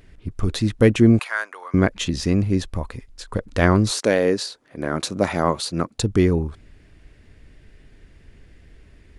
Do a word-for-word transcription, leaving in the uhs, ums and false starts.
He put his bedroom candle and matches in his pocket, crept downstairs and out of the house, and up to Bill.